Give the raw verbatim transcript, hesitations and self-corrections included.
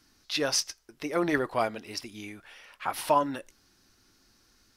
just the only requirement is that you have fun